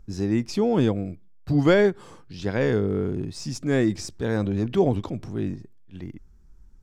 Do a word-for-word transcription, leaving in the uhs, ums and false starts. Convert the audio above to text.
élections et on pouvait, je dirais, euh, si ce n'est espérer un deuxième tour, en tout cas on pouvait les